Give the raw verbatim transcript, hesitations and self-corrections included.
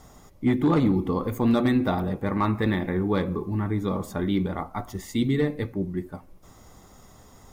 Il tuo aiuto è fondamentale per mantenere il web una risorsa libera, accessibile e pubblica.